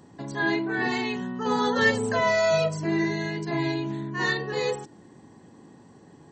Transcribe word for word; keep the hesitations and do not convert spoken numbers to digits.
I pray all I say to